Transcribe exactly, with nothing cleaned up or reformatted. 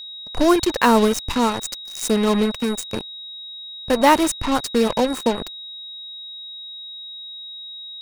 Appointed hours passed, Sir Norman Kingsley, but that is partly your own fault.